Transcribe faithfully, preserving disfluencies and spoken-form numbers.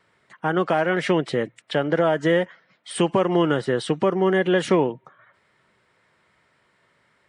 આનું કારણ શું છે? ચંદ્ર આજે સુપરમૂન હશે. સુપરમૂન એટલે શું?